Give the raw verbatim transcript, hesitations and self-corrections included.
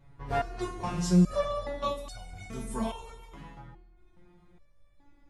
The Rising of Tony the Frog.